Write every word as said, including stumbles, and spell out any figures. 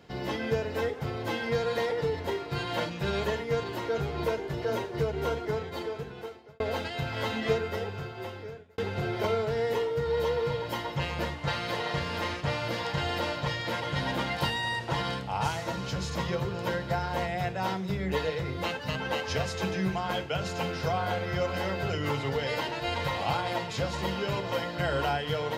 Yodeler guy, and I'm here today just to do my best and try to yodel your blues away. I am just a yodeling nerd, I yodel